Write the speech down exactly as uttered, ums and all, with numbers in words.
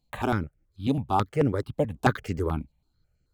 کھران یِم باقین وتہِ پٮ۪ٹھ دکہٕ چھِ دِوان